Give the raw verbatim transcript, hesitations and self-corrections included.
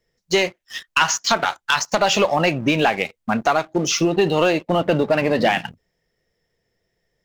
যে আস্থাটা আস্থাটা আসলে অনেক দিন লাগে, মানে তারা কোন শুরুতেই ধরো কোনো একটা দোকানে কিন্তু যায় না।